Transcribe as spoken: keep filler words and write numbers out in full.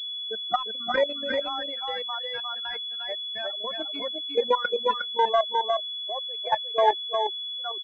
Tonight, tonight, uh, wasn't easy to word, word, roll up, roll up from the get-go. So, you know,